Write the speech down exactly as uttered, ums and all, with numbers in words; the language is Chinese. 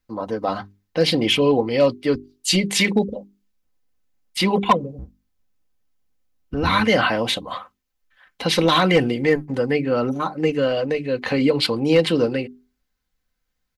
嘛，对吧？但是你说我们要就几几乎几乎碰不到拉链还有什么？它是拉链里面的那个拉那个那个可以用手捏住的那个